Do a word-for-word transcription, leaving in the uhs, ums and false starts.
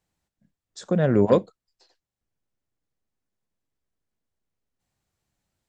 Tu connais le rock?